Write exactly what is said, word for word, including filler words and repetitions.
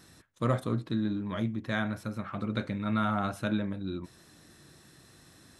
فرحت قلت للمعيد بتاعي انا استاذن حضرتك ان انا اسلم